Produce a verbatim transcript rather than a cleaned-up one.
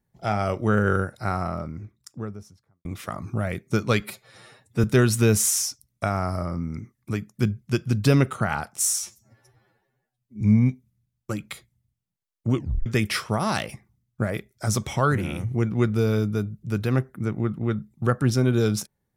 uh, where um, where this is coming from, right? That like that there's this um, like the the, the Democrats like would they try, right, as a party? Yeah. Would would the the the Demo- the, would would representatives